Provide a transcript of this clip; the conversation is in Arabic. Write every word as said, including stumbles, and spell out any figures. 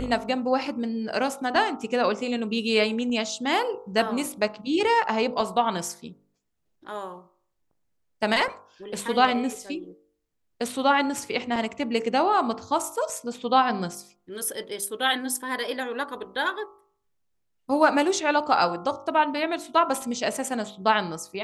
لنا في جنب واحد من راسنا ده، انت كده قلتي لي انه بيجي يا يمين يا شمال، ده اه بنسبة كبيرة هيبقى صداع نصفي. اه تمام. والحل الصداع ايه النصفي طيب؟ الصداع النصفي احنا هنكتب لك دواء متخصص للصداع النصفي. النص الصداع النصفي هذا ايه له علاقة بالضغط؟ هو ملوش علاقة قوي، الضغط طبعا بيعمل صداع بس مش اساسا الصداع النصفي.